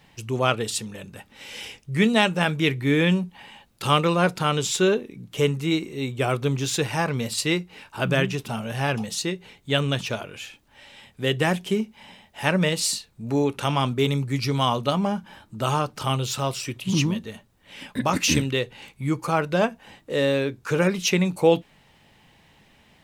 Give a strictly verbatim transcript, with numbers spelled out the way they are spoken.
duvar resimlerinde. Günlerden bir gün Tanrılar Tanrısı kendi yardımcısı Hermes'i, haberci Tanrı Hermes'i yanına çağırır. Ve der ki, Hermes bu tamam benim gücümü aldı ama daha tanrısal süt içmedi. Hı hı. Bak şimdi yukarıda e, kraliçenin kol